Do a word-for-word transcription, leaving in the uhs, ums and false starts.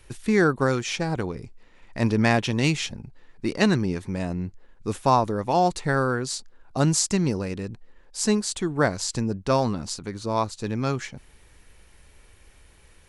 fear grows shadowy, and imagination, the enemy of men, the father of all terrors, unstimulated, sinks to rest in the dullness of exhausted emotion.